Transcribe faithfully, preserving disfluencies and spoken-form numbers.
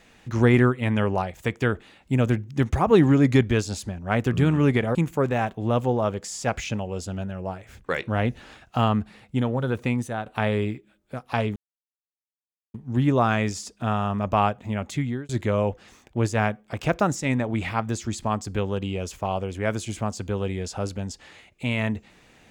greater in their life. Like they're, you know, they're they're probably really good businessmen, right? They're doing really good, looking for that level of exceptionalism in their life, right? Right. Um, you know, one of the things that I I realized um, about you know two years ago was that I kept on saying that we have this responsibility as fathers, we have this responsibility as husbands, and